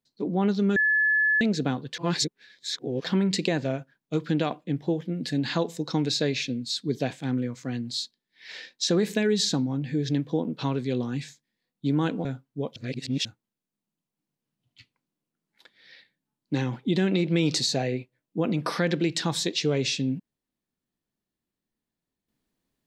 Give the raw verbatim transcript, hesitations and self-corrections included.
that one of the most things about the Twice School coming together opened up important and helpful conversations with their family or friends. So if there is someone who is an important part of your life, you might want to watch Vegas News. Now, you don't need me to say what an incredibly tough situation